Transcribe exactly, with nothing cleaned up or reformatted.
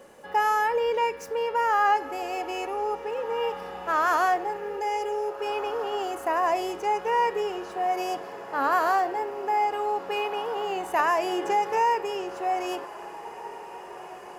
कालीलक्ष्मी Vagdevi रूपिणी Anand रूपिणी Sai Jagadishwari Anand रूपिणी Sai Jagadishwari